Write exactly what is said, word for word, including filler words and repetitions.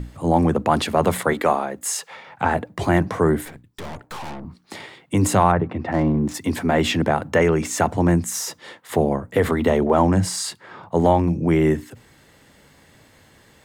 along with a bunch of other free guides at plant proof dot com. Inside, it contains information about daily supplements for everyday wellness, along with